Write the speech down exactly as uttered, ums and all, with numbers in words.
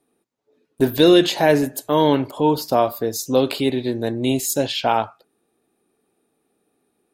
The village has its own post office located in the Nisa Shop.